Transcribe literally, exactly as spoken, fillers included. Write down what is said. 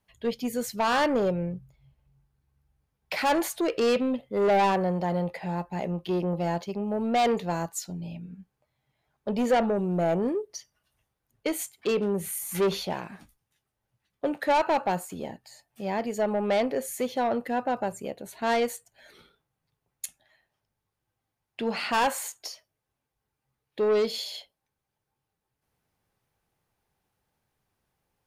Durch dieses Wahrnehmen kannst du eben lernen, deinen Körper im gegenwärtigen Moment wahrzunehmen. Und dieser Moment ist eben sicher und körperbasiert. Ja, dieser Moment ist sicher und körperbasiert. Das heißt, du hast durch